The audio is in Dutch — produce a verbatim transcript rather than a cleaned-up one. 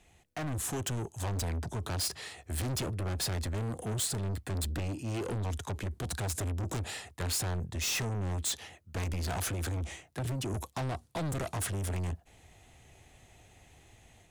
En een foto van zijn boekenkast vind je op de website wim oosterlink punt b e onder het kopje podcast drie boeken. Daar staan de show notes bij deze aflevering. Daar vind je ook alle andere afleveringen